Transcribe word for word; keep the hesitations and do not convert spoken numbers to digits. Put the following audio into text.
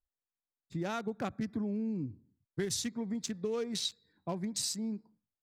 Tiago capítulo um, versículo vinte e dois ao vinte e cinco.